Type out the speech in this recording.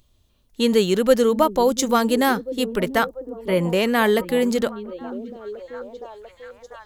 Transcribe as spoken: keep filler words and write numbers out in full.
இந்த இருபது ரூபா பவுச் வாங்கினா இப்படித்தான் ரெண்டே நாள்ல கிழிஞ்சிடும்.